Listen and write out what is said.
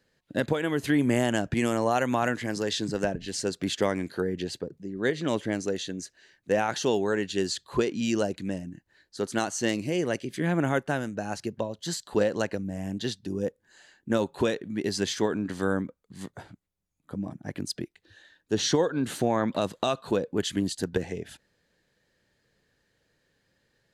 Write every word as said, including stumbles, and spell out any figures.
And point number three, man up. You know, in a lot of modern translations of that, it just says be strong and courageous. But the original translations, the actual wordage is quit ye like men. So it's not saying, hey, like if you're having a hard time in basketball, just quit like a man. Just do it. No, quit is the shortened verb. Ver, come on, I can speak. The shortened form of acquit, which means to behave.